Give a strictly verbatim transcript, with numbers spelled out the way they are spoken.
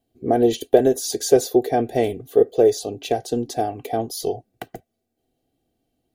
managed Bennett's successful campaign for a place on Chatham Town Council.